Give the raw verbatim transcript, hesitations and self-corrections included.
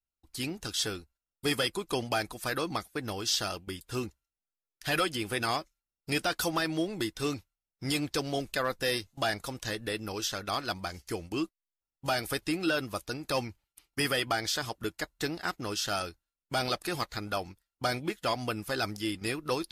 chiến thật sự. Vì vậy cuối cùng bạn cũng phải đối mặt với nỗi sợ bị thương. Hãy đối diện với nó. Người ta không ai muốn bị thương. Nhưng trong môn karate, bạn không thể để nỗi sợ đó làm bạn chồn bước. Bạn phải tiến lên và tấn công. Vì vậy bạn sẽ học được cách trấn áp nỗi sợ. Bạn lập kế hoạch hành động. Bạn biết rõ mình phải làm gì nếu đối